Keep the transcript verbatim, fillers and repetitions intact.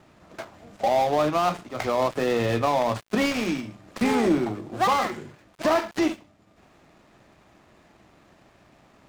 思います。いきますよ、せーの、スリー、ツー、ワン、ジャッジ。